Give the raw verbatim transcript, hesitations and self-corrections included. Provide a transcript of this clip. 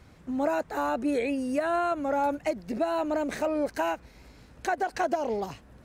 مرأة طبيعية، مرأة مؤدبة، مرأة مخلقة، قدر قدر الله.